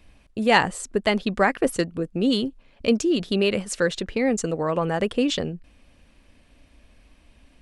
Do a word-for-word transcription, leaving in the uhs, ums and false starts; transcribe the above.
Yes, but then he breakfasted with me. Indeed, he made it his first appearance in the world on that occasion.